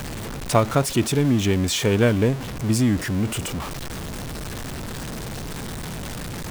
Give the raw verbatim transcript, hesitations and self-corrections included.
Takat getiremeyeceğimiz şeylerle bizi yükümlü tutma.